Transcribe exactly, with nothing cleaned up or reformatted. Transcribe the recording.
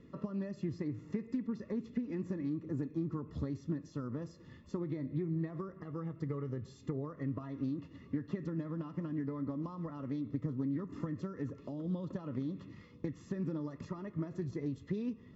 Up on this, you save fifty percent. H P Instant Ink is an ink replacement service. So again, you never ever have to go to the store and buy ink. Your kids are never knocking on your door and going, Mom, we're out of ink, because when your printer is almost out of ink, it sends an electronic message to H P.